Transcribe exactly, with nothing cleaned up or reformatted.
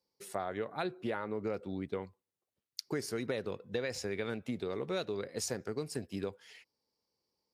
Fabio al piano gratuito. Questo, ripeto, deve essere garantito dall'operatore, è sempre consentito